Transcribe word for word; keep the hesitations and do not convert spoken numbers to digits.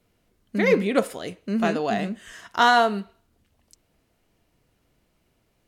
Very mm-hmm. beautifully, mm-hmm, by the way. Mm-hmm. Um,